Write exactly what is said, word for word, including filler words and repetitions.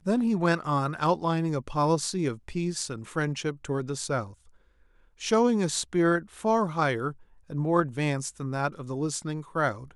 Then he went on outlining a policy of peace and friendship toward the South, showing a spirit far higher and more advanced than that of the listening crowd.